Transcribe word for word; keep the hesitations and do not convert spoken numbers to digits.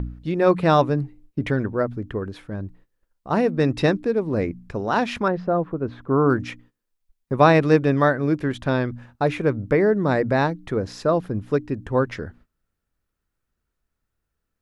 You know, Calvin, he turned abruptly toward his friend, I have been tempted of late to lash myself with a scourge. If I had lived in Martin Luther's time, I should have bared my back to a self-inflicted torture.